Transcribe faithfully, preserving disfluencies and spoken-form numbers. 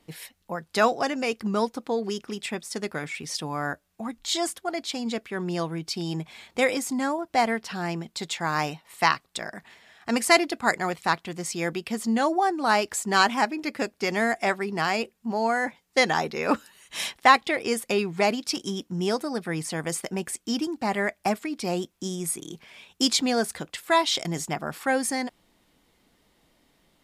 or don't want to make multiple weekly trips to the grocery store, or just want to change up your meal routine, there is no better time to try Factor. I'm excited to partner with Factor this year because no one likes not having to cook dinner every night more than I do. Factor is a ready-to-eat meal delivery service that makes eating better every day easy. Each meal is cooked fresh and is never frozen.